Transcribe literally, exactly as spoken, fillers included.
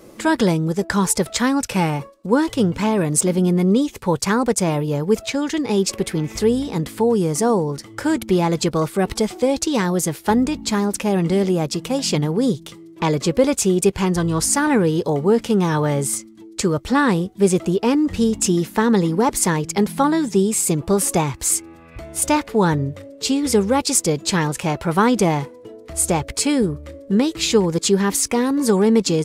Struggling with the cost of childcare, working parents living in the Neath Port Talbot area with children aged between three and four years old could be eligible for up to thirty hours of funded childcare and early education a week. Eligibility depends on your salary or working hours. To apply, visit the N P T Family website and follow these simple steps. Step one. Choose a registered childcare provider. Step two. Make sure that you have scans or images